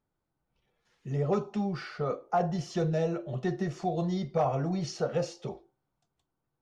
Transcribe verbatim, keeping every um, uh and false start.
Les retouches additionnelles ont été fournies par Luis Resto.